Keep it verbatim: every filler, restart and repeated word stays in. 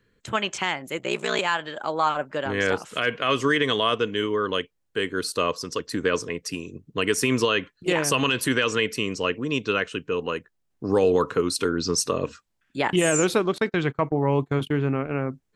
twenty tens. They, they really added a lot of good um, yeah, stuff. I, I was reading a lot of the newer, like, bigger stuff since, like, two thousand eighteen. Like, it seems like yeah. someone in two thousand eighteen is like, we need to actually build, like, roller coasters and stuff. Yes. Yeah, there's a, looks like there's a couple roller coasters and a, and a